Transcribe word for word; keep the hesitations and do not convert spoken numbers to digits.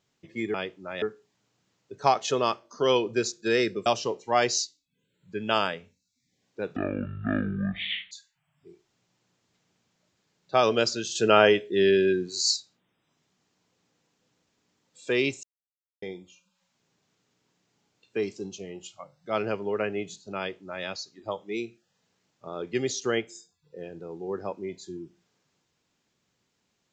Peter night night. The cock shall not crow this day, but thou shalt thrice deny that thou knowest me. The title of the message tonight is Faith and Change. Faith and change. God in heaven, Lord, I need you tonight, and I ask that you'd help me. Uh, give me strength, and uh, Lord, help me to